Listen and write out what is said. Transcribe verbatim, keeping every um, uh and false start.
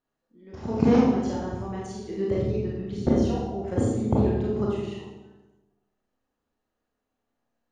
Le progrès en matière d'informatique, de techniques de publication ont facilité l'autoproduction.